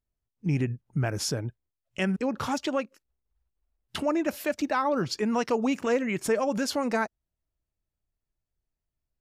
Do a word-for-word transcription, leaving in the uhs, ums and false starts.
needed medicine, and it would cost you like twenty to fifty dollars. And like a week later, you'd say, oh, this one got